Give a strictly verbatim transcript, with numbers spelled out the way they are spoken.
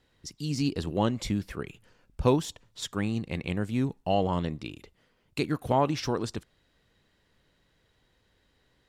As easy as one, two, three. Post, screen, and interview all on Indeed. Get your quality shortlist of